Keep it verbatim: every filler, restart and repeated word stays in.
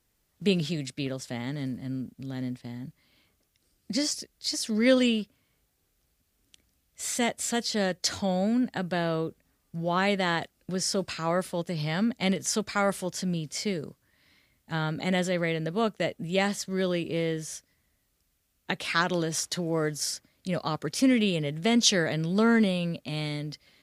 being a huge Beatles fan and, and Lennon fan, just just really set such a tone about why that was so powerful to him, and it's so powerful to me too. Um, and as I write in the book, that Yes really is a catalyst towards, you know, opportunity and adventure and learning and